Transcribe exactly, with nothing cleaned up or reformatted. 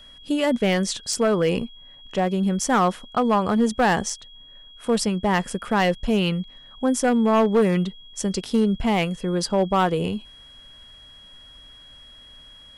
He advanced slowly, dragging himself along on his breast, forcing back the cry of pain when some raw wound sent a keen pang through his whole body.